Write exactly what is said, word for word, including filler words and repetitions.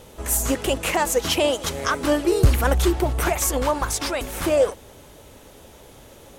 You can cause a change. I believe, and I keep on pressing when my strength fails.